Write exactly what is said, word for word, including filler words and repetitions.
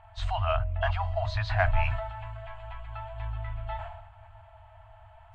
It's fuller, and your horse is happy.